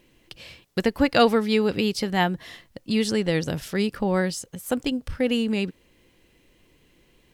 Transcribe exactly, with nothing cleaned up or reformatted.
with a quick overview of each of them. Usually there's a free course, something pretty maybe